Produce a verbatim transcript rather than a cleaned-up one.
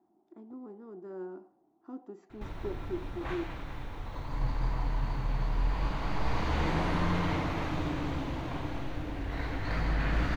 I know, I know, the how to squeeze the cake to it.